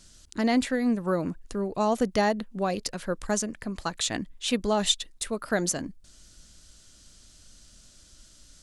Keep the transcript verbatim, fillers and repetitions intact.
On entering the room, through all the dead white of her present complexion, she blushed to a crimson.